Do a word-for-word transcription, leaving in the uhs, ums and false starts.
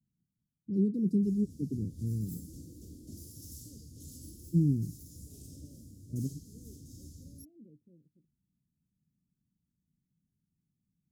まあ、言うても点滴打ったけど、あれなんだ。うん。あれ